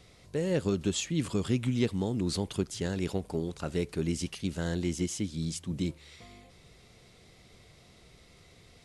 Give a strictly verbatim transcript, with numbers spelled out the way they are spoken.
de suivre régulièrement nos entretiens, les rencontres avec les écrivains, les essayistes ou des